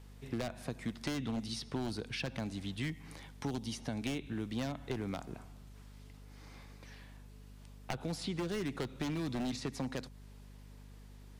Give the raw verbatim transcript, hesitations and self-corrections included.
la faculté dont dispose chaque individu pour distinguer le bien et le mal. À considérer les codes pénaux de mille sept cent quatre-vingt